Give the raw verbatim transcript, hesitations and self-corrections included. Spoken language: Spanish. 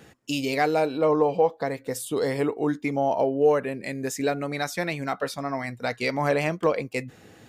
y llegan la, lo, los Oscars, que es, su, es el último award en, en decir las nominaciones, y una persona no entra. Aquí vemos el ejemplo en que